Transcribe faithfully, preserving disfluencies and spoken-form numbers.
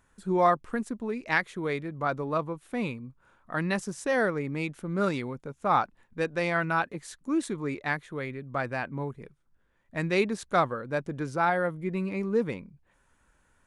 who are principally actuated by the love of fame are necessarily made familiar with the thought that they are not exclusively actuated by that motive, and they discover that the desire of getting a living